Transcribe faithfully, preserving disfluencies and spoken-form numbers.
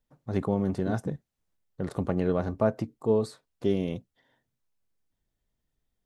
así como mencionaste, de los compañeros más empáticos, que